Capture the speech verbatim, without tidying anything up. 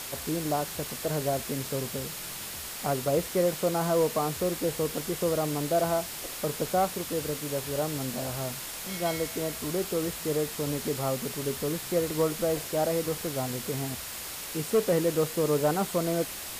और तीन लाख सतहत्तर हज़ार तीन सौ रुपये। आज बाईस कैरेट सोना है वो पाँच सौ रुपये सौ प्रति सौ ग्राम मंदा रहा और पचास रुपये प्रति दस ग्राम मंदा रहा। जान लेते हैं टुडे चौबीस कैरेट सोने के भाव। तो टुडे चौबीस कैरेट गोल्ड प्राइस क्या रहे दोस्तों, जान लेते हैं। इससे पहले दोस्तों रोज़ाना सोने में